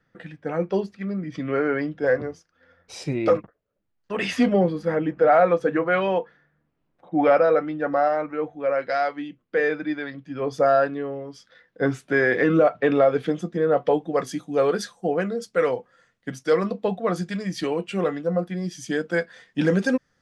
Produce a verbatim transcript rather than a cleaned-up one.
Que literal todos tienen diecinueve, veinte años. Están Sí, durísimos, o sea, literal. O sea, yo veo jugar a Lamine Yamal, veo jugar a Gavi, Pedri de veintidós años. Este, en la, en la defensa tienen a Pau Cubarsí, jugadores jóvenes, pero que te estoy hablando, Pau Cubarsí tiene dieciocho, Lamine Yamal tiene diecisiete, y le meten